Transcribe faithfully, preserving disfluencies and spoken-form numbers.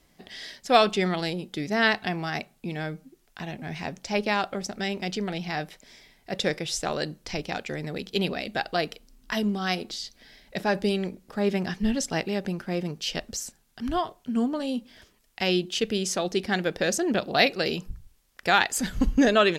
So I'll generally do that. I might, you know, I don't know, have takeout or something. I generally have a Turkish salad takeout during the week anyway, but like I might, if I've been craving, I've noticed lately I've been craving chips. I'm not normally a chippy, salty kind of a person, but lately, guys, they're not even